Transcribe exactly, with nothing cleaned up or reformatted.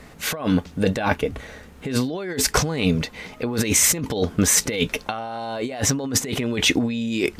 from the docket. His lawyers claimed it was a simple mistake. Uh, yeah, a simple mistake in which we